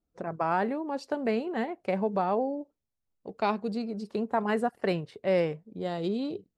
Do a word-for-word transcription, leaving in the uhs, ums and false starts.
trabalho, mas também, né, quer roubar o, o cargo de, de quem está mais à frente. É, e aí